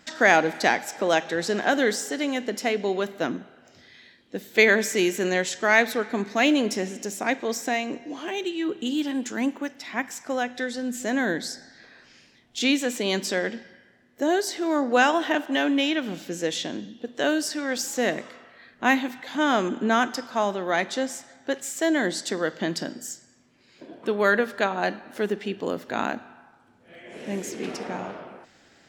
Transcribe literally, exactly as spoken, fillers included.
crowd of tax collectors and others sitting at the table with them. The Pharisees and their scribes were complaining to his disciples, saying, "Why do you eat and drink with tax collectors and sinners?" Jesus answered, "Those who are well have no need of a physician, but those who are sick. I have come not to call the righteous, but sinners to repentance." The word of God for the people of God. Thanks be to God.